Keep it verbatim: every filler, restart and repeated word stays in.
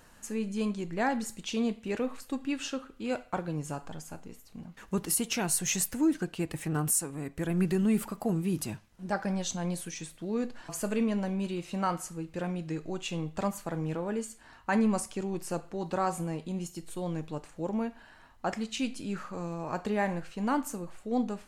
свои деньги для обеспечения первых вступивших и организатора, соответственно. Вот сейчас существуют какие-то финансовые пирамиды, ну и в каком виде? Да, конечно, они существуют. В современном мире финансовые пирамиды очень трансформировались. Они маскируются под разные инвестиционные платформы. Отличить их от реальных финансовых фондов,